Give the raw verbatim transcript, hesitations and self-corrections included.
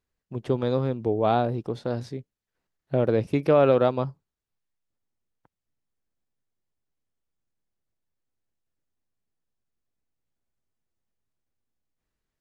mucho menos en bobadas y cosas así. La verdad es que hay que valorar más.